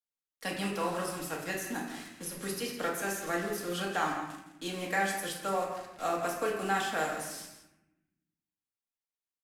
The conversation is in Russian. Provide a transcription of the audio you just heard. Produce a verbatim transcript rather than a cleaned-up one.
каким-то образом, соответственно, запустить процесс эволюции уже там. И мне кажется, что поскольку наша